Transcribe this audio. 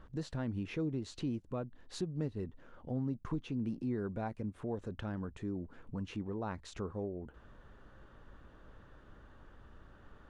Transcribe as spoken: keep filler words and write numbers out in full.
This time he showed his teeth, but submitted, only twitching the ear back and forth a time or two when she relaxed her hold.